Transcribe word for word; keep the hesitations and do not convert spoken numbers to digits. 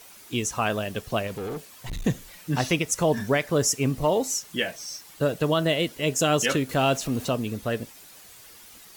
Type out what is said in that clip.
is Highlander playable. I think it's called Reckless Impulse. Yes. The the one that exiles yep. two cards from the top and you can play them.